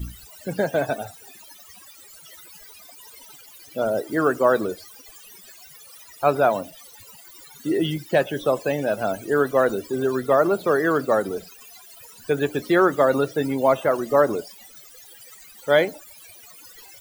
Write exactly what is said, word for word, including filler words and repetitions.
uh, irregardless. How's that one? You, you catch yourself saying that, huh? Irregardless. Is it regardless or irregardless? Because if it's irregardless, then you wash out regardless. Right?